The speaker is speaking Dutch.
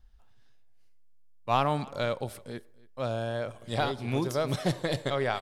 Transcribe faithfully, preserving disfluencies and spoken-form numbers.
Waarom, uh, of... Uh, uh, ja, moet. We, oh ja,